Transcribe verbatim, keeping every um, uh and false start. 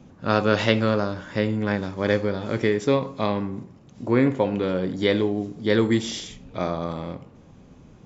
uh the hanger lah hanging line lah whatever lah okay so um going from the yellow yellowish uh